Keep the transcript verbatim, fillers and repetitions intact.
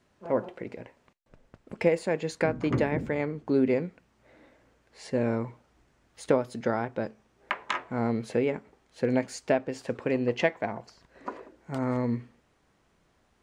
That worked pretty good. Okay, so I just got the diaphragm glued in. So, still has to dry, but, um, so yeah. So the next step is to put in the check valves. Um,